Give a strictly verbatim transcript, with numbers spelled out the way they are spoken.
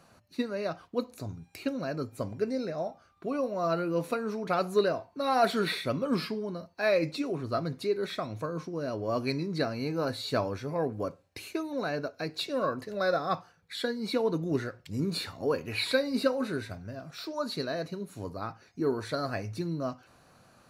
因为啊，我怎么听来的，怎么跟您聊，不用啊这个翻书查资料。那是什么书呢？哎，就是咱们接着上分说呀，我要给您讲一个小时候我听来的，哎，亲耳听来的啊，山魈的故事。您瞧哎，这山魈是什么呀？说起来也挺复杂，又是《山海经》啊，